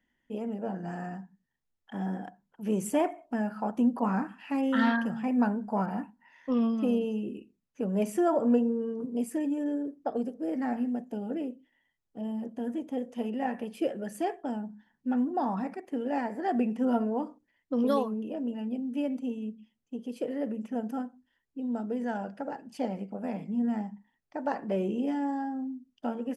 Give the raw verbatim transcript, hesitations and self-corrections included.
Thì em mới bảo là à, vì sếp mà khó tính quá, hay kiểu À, hay mắng quá. ừ, Thì kiểu ngày xưa bọn mình, ngày xưa như tội thực biết nào, nhưng mà tớ thì ờ, tớ thì thấy, thấy là cái chuyện mà sếp mà mắng mỏ hay các thứ là rất là bình thường, đúng không? đúng Thì rồi. mình nghĩ là mình là nhân viên thì thì cái chuyện rất là bình thường thôi. Nhưng mà bây giờ các bạn trẻ thì có vẻ như là các bạn đấy, à, có những cái